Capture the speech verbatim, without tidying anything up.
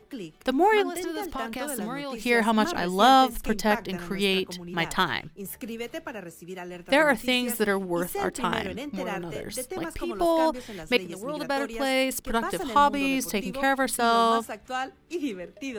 The more you listen to this podcast, the more you'll hear how much I love, protect, and create my time. There are things that are worth our time more than others, like people, making the world a better place, productive hobbies, taking care of ourselves.